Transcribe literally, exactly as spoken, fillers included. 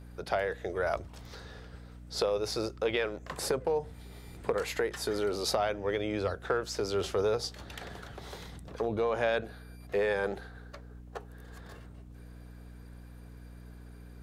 the tire can grab. So this is, again, simple. Put our straight scissors aside, and we're going to use our curved scissors for this. And we'll go ahead and